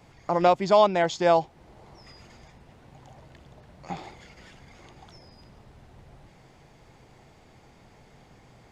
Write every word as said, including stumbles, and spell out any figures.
I don't know if he's on there still.